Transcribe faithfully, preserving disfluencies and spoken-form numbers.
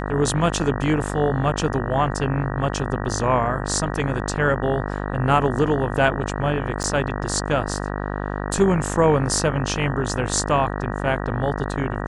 There was much of the beautiful, much of the wanton, much of the bizarre, something of the terrible, and not a little of that which might have excited disgust. To and fro in the seven chambers there stalked, in fact, a multitude of